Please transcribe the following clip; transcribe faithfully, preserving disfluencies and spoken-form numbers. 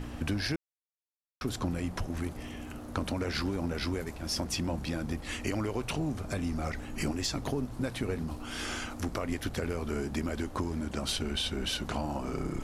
de jeu, chose qu'on a éprouvée. Quand on l'a joué, on l'a joué avec un sentiment bien... Dé... Et on le retrouve à l'image. Et on est synchrone naturellement. Vous parliez tout à l'heure d'Emma de Caunes dans ce, ce, ce grand... Euh...